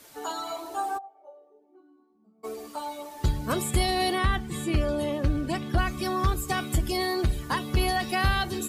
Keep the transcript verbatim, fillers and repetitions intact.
I'm staring at the ceiling, the clock, it won't stop ticking. I feel like I've been